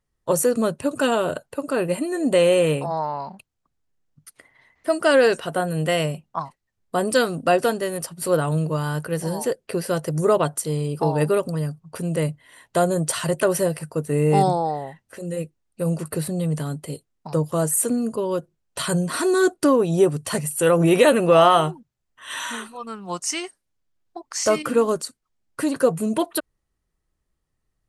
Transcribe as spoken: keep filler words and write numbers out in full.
어세스먼트 평가, 평가를 했는데, 어, 평가를 받았는데, 어, 완전 말도 안 되는 점수가 나온 거야. 그래서 어, 선생, 교수한테 물어봤지. 이거 왜 어, 그런 거냐고. 근데 나는 잘했다고 생각했거든. 어, 근데 영국 교수님이 나한테, 어, 너가 쓴 거 단 하나도 이해 못하겠어. 라고 얘기하는 거야. 어, 그거는 뭐지? 나 혹시, 그래가지고, 그니까 문법적